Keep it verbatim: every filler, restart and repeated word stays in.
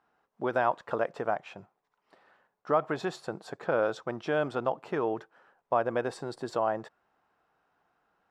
without collective action. Drug resistance occurs when germs are not killed by the medicines designed